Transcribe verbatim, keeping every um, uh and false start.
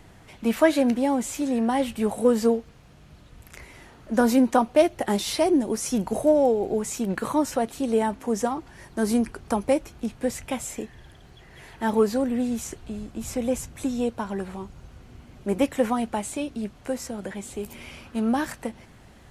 Des fois, j'aime bien aussi l'image du roseau. Dans une tempête, un chêne, aussi gros, aussi grand soit-il et imposant, dans une tempête, il peut se casser. Un roseau, lui, il, il, il se laisse plier par le vent. Mais dès que le vent est passé, il peut se redresser. Et Marthe,